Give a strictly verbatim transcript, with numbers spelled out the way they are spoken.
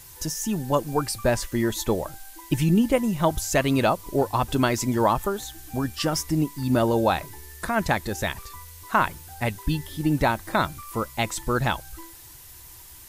to see what works best for your store. If you need any help setting it up or optimizing your offers, we're just an email away. Contact us at hi at beak heating dot com for expert help.